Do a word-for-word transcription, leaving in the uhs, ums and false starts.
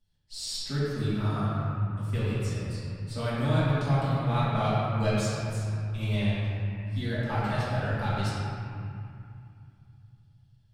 strictly on affiliate sales. So I know I've been talking a lot about websites, and here at Podcast Better, obviously